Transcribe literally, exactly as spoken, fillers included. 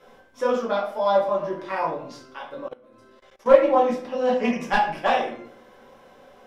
Sells for about five hundred pounds at the moment. For anyone who's played that game,